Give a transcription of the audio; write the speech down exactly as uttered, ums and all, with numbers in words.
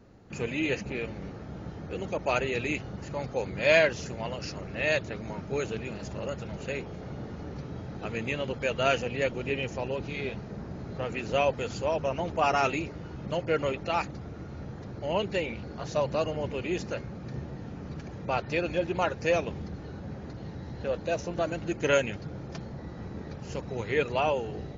Ali, acho que eu nunca parei ali, acho que é um comércio, uma lanchonete, alguma coisa ali, um restaurante, eu não sei. A menina do pedágio ali, a guria me falou que para avisar o pessoal, para não parar ali, não pernoitar. Ontem assaltaram um motorista, bateram nele de martelo, deu até fundamento de crânio. Socorreram lá o